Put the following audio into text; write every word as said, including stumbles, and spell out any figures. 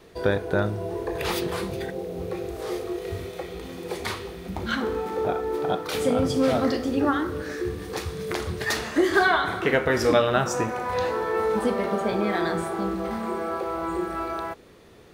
Aspetta. Ah, ah, se noi ci muoviamo tutti di qua. Che ha preso la Nasti? Sì, perché sei nera Nasti.